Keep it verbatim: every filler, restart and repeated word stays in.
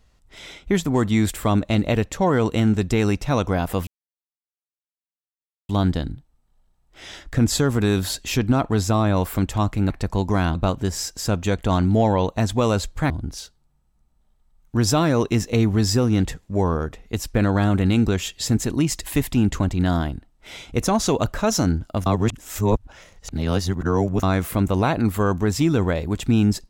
Here's the word used from an editorial in the Daily Telegraph of London. Conservatives should not resile from talking practical ground about this subject on moral as well as practical. Resile is a resilient word. It's been around in English since at least fifteen twenty-nine. It's also a cousin of derived from the Latin verb resilere, which means